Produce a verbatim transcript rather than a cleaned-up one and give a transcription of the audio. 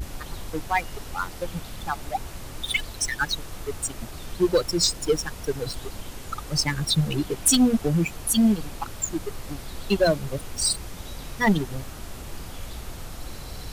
的外表啊都很漂亮，所以我想要成为一个精英。如果这世界上真的是我想要成为一个精英，我会是精明法术的一个魔法师，那你呢？